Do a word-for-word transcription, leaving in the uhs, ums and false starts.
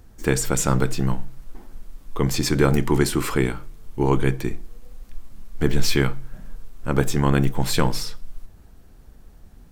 Était-ce face à un bâtiment, comme si ce dernier pouvait souffrir ou regretter. Mais bien sûr, un bâtiment n'a ni conscience,